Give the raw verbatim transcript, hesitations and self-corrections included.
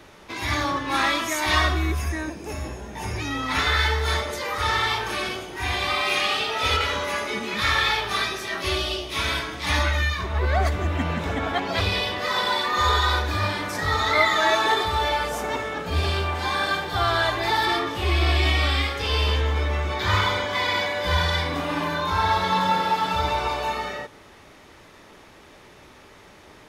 Oh my God, he's so I want to ride with reindeer. I want to be an elf. Think of all the toys. Think of all the candy. I'll let them know.